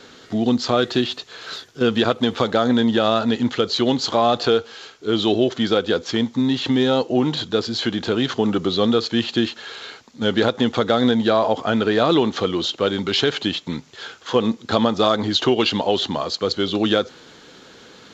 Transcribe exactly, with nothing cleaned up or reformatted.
Spuren zeitigt. Wir hatten im vergangenen Jahr eine Inflationsrate so hoch wie seit Jahrzehnten nicht mehr. Und, das ist für die Tarifrunde besonders wichtig, wir hatten im vergangenen Jahr auch einen Reallohnverlust bei den Beschäftigten von, kann man sagen, historischem Ausmaß, was wir so ja